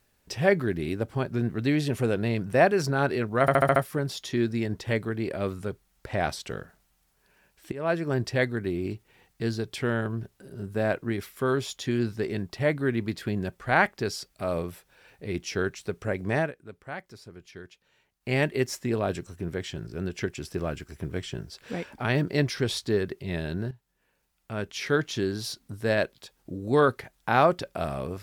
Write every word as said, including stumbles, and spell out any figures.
integrity, the point, the, the reason for the name, that is not in reference to the integrity of the pastor. Theological integrity is a term that refers to the integrity between the practice of a church, the pragmatic, the practice of a church, and its theological convictions, and the church's theological convictions. Right. I am interested in uh, churches that work out of